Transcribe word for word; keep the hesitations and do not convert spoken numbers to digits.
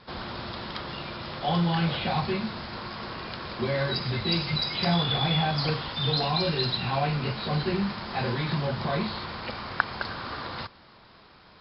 online shopping, where the big challenge I have with the wallet is how I can get something at a reasonable price.